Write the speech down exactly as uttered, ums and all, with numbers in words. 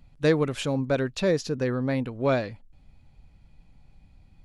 They would have shown better taste had they remained away.